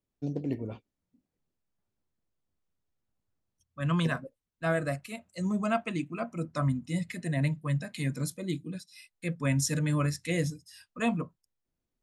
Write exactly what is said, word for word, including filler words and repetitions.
Excelente película. Bueno, mira, la verdad es que es muy buena película, pero también tienes que tener en cuenta que hay otras películas que pueden ser mejores que esas. Por ejemplo,